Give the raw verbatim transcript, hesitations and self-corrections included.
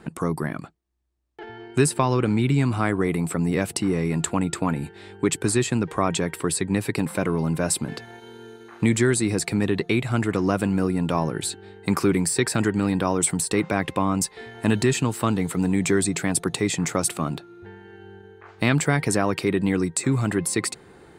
program. This followed a medium-high rating from the F T A in twenty twenty, which positioned the project for significant federal investment. New Jersey has committed eight hundred eleven million dollars, including six hundred million dollars from state-backed bonds and additional funding from the New Jersey Transportation Trust Fund. Amtrak has allocated nearly two hundred sixty